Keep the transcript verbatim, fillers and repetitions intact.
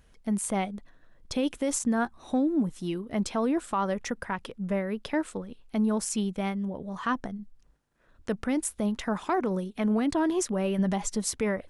and said, "Take this nut home with you and tell your father to crack it very carefully, and you'll see then what will happen." The prince thanked her heartily and went on his way in the best of spirits.